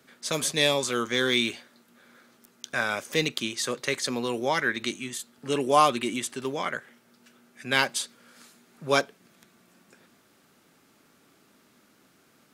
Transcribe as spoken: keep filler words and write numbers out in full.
Some snails are very uh, finicky, so it takes them a little water to get used, little while to get used to the water, and that's what